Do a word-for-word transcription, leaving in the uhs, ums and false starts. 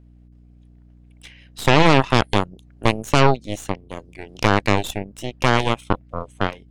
所有客人另收已成人原價計算之加一服務費